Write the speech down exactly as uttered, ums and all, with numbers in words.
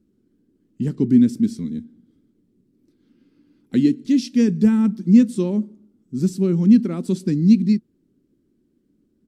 Jakoby nesmyslně. A je těžké dát něco ze svého nitra, co jste nikdy